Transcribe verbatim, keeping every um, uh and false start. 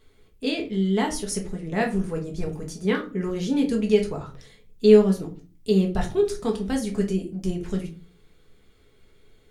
Et là, sur ces produits-là, vous le voyez bien au quotidien, l'origine est obligatoire. Et heureusement. Et par contre, quand on passe du côté des produits